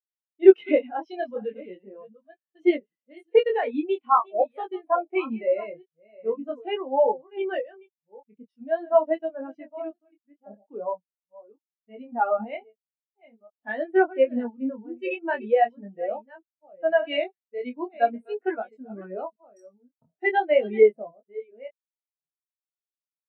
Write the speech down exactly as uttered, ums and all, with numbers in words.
이렇게 하시는 분들도 계세요. 사실 스피드가 이미 다 없어진 상태인데 여기서 새로 힘을 이렇게 주면서 회전을 하실 필요가 없고요. 내린 다음에 자연스럽게 그냥 우리는 움직임만 이해하시면 돼요. 편하게 내리고 그 다음에 싱크를 맞추는 거예요. 회전에 의해서